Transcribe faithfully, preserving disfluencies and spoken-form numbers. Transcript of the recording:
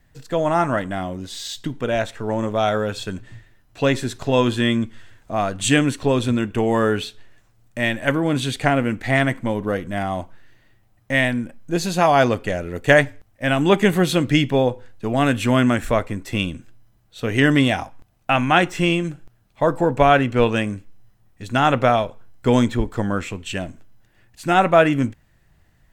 What's going on right now? This stupid-ass coronavirus and places closing, uh, gyms closing their doors, and everyone's just kind of in panic mode right now. And this is how I look at it, okay? And I'm looking for some people that want to join my fucking team. So hear me out. On my team, hardcore bodybuilding is not about going to a commercial gym. It's not about even